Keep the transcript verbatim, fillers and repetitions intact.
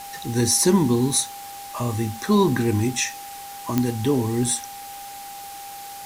The symbols of a pilgrimage on the doors